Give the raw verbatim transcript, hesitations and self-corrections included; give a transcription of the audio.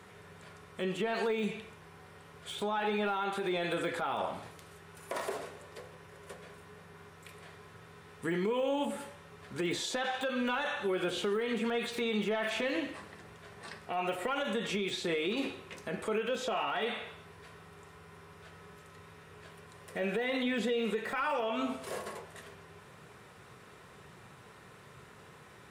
and gently sliding it onto the end of the column. Remove the septum nut where the syringe makes the injection on the front of the G C and put it aside. And then using the column